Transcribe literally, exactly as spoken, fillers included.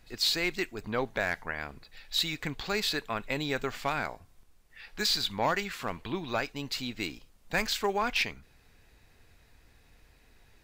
it saved it with no background, so you can place it on any other file. This is Marty from Blue Lightning T V. Thanks for watching.